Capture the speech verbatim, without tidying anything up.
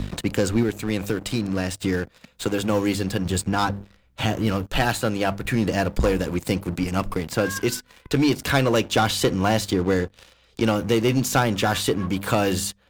because we were three and thirteen last year, so there's no reason to just not ha- you know pass on the opportunity to add a player that we think would be an upgrade. So it's it's to me it's kind of like Josh Sitton last year, where you know they, they didn't sign Josh Sitton because